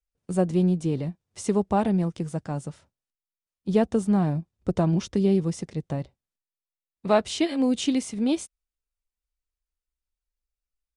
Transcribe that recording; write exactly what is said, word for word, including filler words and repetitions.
За две недели всего пара мелких заказов. Я-то знаю, потому что я его секретарь. Вообще мы учились вместе.